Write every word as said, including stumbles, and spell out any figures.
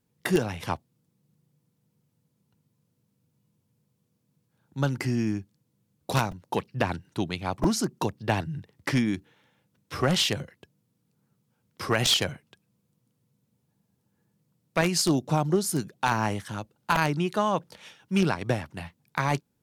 คืออะไรครับมันคือความกดดันถูกไหมครับรู้สึกกดดันคือ pressured pressured ไปสู่ความรู้สึกอายครับอายนี่ก็มีหลายแบบนะอาย